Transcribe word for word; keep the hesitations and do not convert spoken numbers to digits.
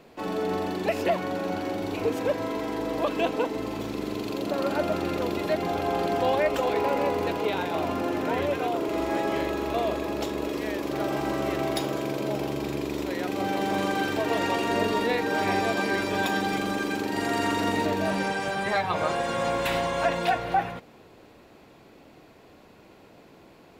还好吗？哎哎哎！